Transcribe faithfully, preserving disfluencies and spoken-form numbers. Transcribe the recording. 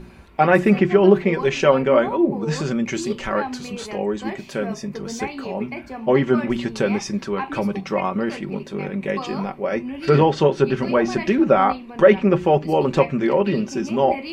And I think if you're looking at this show and going, oh, this is an interesting character, some stories, we could turn this into a sitcom, or even we could turn this into a comedy drama if you want to engage in that way. There's all sorts of different ways to do that. Breaking the fourth wall and talking to the audience is not